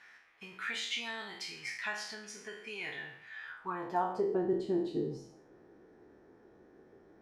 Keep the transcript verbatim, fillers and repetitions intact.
In Christianity, customs of the theatre were adopted by the churches